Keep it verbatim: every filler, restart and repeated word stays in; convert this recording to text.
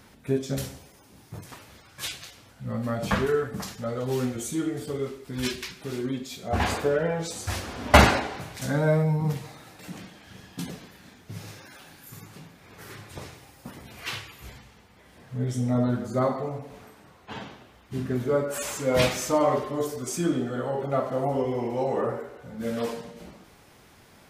kitchen. Not much here. Another hole in the ceiling so that they could reach upstairs. And here's another example. Because that's uh, solid close to the ceiling, we open up the hole a little lower and then open,